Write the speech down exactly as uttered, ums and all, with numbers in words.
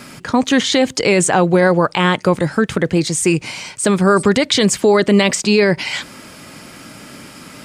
Culture Shift is uh, where we're at. Go over to her Twitter page to see some of her predictions for the next year.